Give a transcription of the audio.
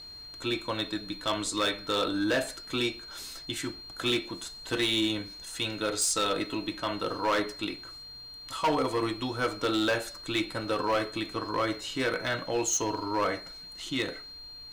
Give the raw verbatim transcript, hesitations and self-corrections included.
click on it, it becomes like the left click. If you click with three fingers, uh, it will become the right click. However, we do have the left click and the right click right here, and also right here.